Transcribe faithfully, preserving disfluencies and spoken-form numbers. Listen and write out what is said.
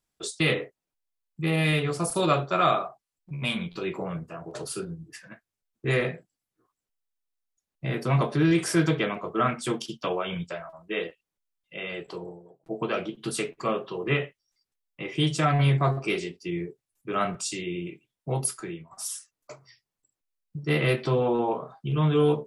して、で、良さそうだったらメインに取り込むみたいなことをするんですよね。で、えっと、なんかプルリクするときはなんかブランチを切った方がいいみたいなので、えっと、ここでは Git チェックアウトで、フィーチャーニューパッケージっていうブランチを作ります。で、えっと、いろいろ